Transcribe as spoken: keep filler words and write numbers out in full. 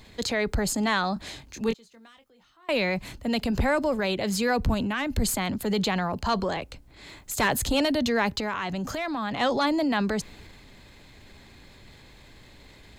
military personnel, which is dramatically higher than the comparable rate of zero point nine percent for the general public. Stats Canada Director Ivan Claremont outlined the numbers